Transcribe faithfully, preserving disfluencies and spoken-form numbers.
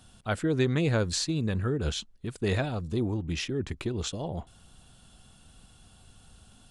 I fear they may have seen and heard us. If they have, they will be sure to kill us all."